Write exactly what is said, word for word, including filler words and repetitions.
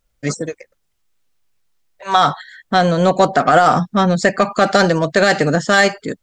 りするけど。まあ、あの、残ったから、あの、せっかく買ったんで持って帰ってくださいって言っ